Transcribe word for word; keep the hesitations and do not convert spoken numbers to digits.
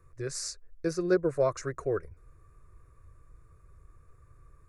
This is a LibriVox recording.